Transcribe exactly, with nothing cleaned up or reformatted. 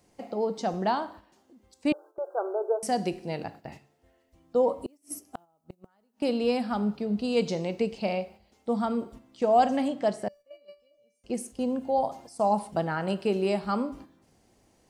तो चमड़ा फिर तो चमड़े जैसा दिखने लगता है। तो इस बीमारी के लिए हम, क्योंकि ये जेनेटिक है, तो हम क्योर नहीं कर सकते, लेकिन इसकी स्किन को सॉफ्ट बनाने के लिए हम